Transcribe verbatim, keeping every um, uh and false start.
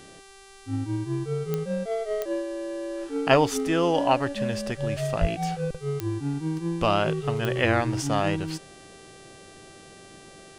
I will still opportunistically fight, but I'm going to err on the side of...